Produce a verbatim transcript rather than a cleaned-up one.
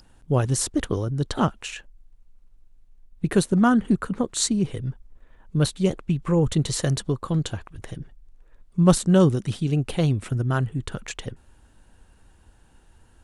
Why the spittle and the touch? Because the man who could not see him must yet be brought into sensible contact with him, must know that the healing came from the man who touched him.